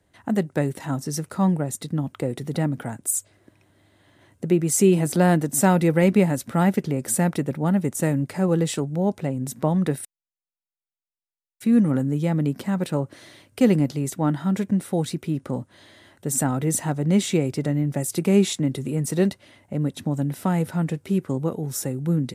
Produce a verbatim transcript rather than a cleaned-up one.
and that both houses of Congress did not go to the Democrats. The B B C has learned that Saudi Arabia has privately accepted that one of its own coalition warplanes bombed a funeral in the Yemeni capital, killing at least one hundred forty people. The Saudis have initiated an investigation into the incident, in which more than five hundred people were also wounded.